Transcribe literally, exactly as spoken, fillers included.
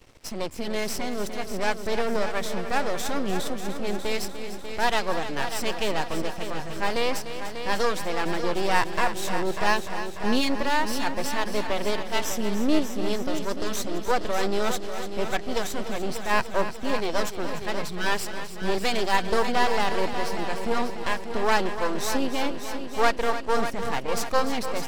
elecciones en nuestra ciudad, pero los resultados son insuficientes para gobernar. Se queda con doce concejales, a dos de la mayoría absoluta, mientras, a pesar de perder casi mil quinientos votos en cuatro años, el Partido Socialista obtiene dos concejales más y el B N G dobla la representación actual, consigue cuatro concejales. Con este